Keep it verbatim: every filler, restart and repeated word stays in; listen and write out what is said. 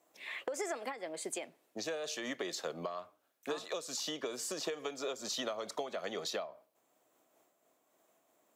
老师怎么看整个事件？你现在在学于北辰吗？那二十七个四千分之二十七，然后跟我讲很有效。